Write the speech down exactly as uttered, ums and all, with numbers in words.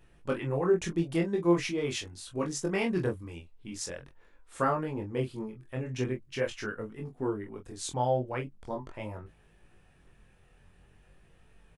But in order to begin negotiations, what is demanded of me? He said, frowning and making an energetic gesture of inquiry with his small, white, plump hand.